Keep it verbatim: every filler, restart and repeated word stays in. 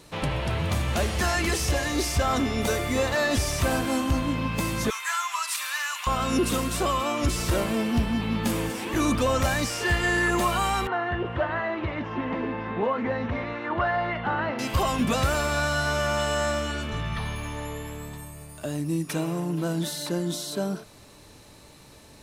爱得越深伤得越深，就让我绝望中重生。如果来世我们在一起，我愿意为爱狂奔，爱你到满身伤。